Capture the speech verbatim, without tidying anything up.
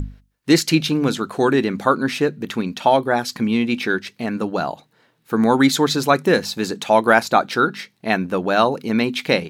This teaching was recorded in partnership between Tallgrass Community Church and The Well. For more resources like this, visit tallgrass dot church and the well m h k